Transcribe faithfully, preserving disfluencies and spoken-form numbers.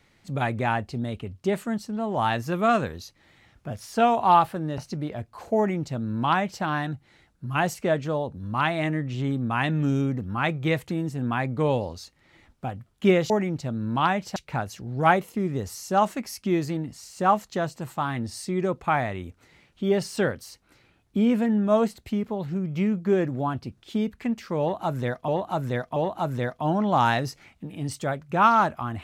by God to make a difference in the lives of others. But so often this to be according to my time, my schedule, my energy, my mood, my giftings, and my goals. But Gish, according to my time, cuts right through this self-excusing, self-justifying pseudo-piety. He asserts, even most people who do good want to keep control of their, of their, of their own lives and instruct God on